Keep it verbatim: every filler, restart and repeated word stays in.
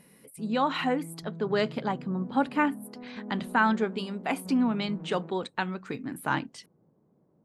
Your host of the Work It Like a Mum podcast and founder of the Investing in Women job board and recruitment site.